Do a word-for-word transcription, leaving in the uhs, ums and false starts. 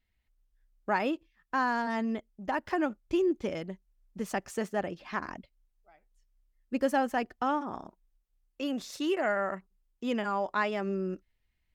right? And that kind of tinted the success that I had. Right. Because I was like, oh, in here, you know, I am